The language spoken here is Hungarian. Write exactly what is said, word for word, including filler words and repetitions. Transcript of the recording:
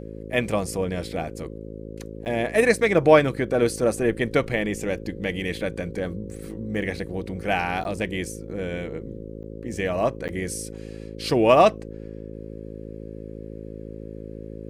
entranszolni a srácok. Egyrészt megint a bajnok jött először, azt egyébként több helyen észrevettük megint, és rettentően mérgesek voltunk rá az egész uh, izé alatt, egész show alatt.